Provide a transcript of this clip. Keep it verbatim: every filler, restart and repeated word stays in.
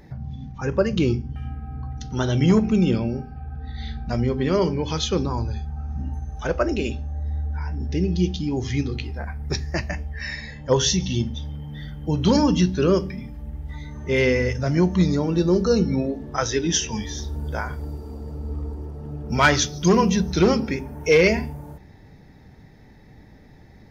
Falei pra ninguém. Mas na minha opinião, na minha opinião, no meu racional, né? Falei pra ninguém. Ah, não tem ninguém aqui ouvindo aqui, tá? É o seguinte. O Donald Trump, é, na minha opinião, ele não ganhou as eleições, tá? Mas Donald Trump é